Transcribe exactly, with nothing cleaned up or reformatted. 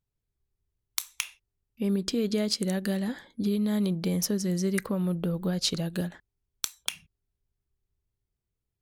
Emiti egya kiragala girinaanidde ensozi eziriko omuddo ogwa kiragala.